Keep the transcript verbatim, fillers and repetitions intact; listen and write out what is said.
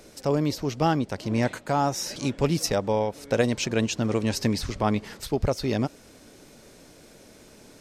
Stałymi służbami, takimi jak K A S i Policja, bo w terenie przygranicznym również z tymi służbami współpracujemy.